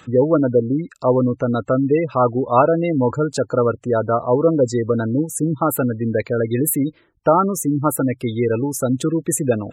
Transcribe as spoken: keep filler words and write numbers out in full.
ಯೌವನದಲ್ಲಿ ಅವನು ತನ್ನ ತಂದೆ ಹಾಗೂ ಆರನೇ ಮೊಘಲ್ ಚಕ್ರವರ್ತಿಯಾದ ಔರಂಗಜೇಬನನ್ನು ಸಿಂಹಾಸನದಿಂದ ಕೆಳಗಿಳಿಸಿ ತಾನು ಸಿಂಹಾಸನಕ್ಕೆ ಏರಲು ಸಂಚು ರೂಪಿಸಿದನು.